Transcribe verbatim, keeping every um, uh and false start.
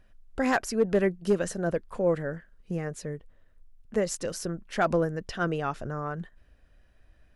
"Perhaps you had better give us another quarter," he answered. "There's still some trouble in the tummy off and on."